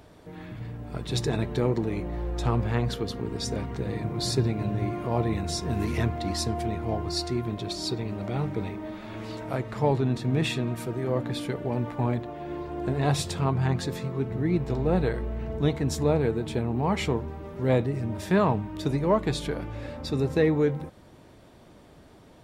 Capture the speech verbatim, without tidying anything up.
Uh, just anecdotally, Tom Hanks was with us that day and was sitting in the audience in the empty Symphony Hall with Stephen just sitting in the balcony. I called an intermission for the orchestra at one point and asked Tom Hanks if he would read the letter, Lincoln's letter that General Marshall read in the film to the orchestra, so that they would